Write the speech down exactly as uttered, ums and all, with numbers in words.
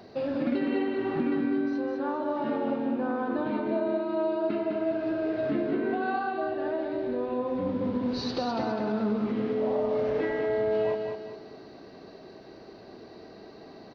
Style.